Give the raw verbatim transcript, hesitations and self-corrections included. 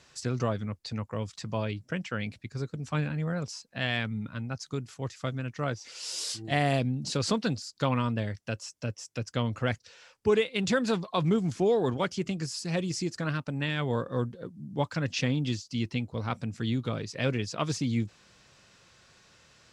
still driving up to Nutgrove to buy printer ink because I couldn't find it anywhere else. Um, and that's a good forty-five minute drive. Mm. Um, so something's going on there. That's that's that's going correct. But in terms of, of moving forward, what do you think is, how do you see it's going to happen now, or or what kind of changes do you think will happen for you guys out of this? Obviously, you've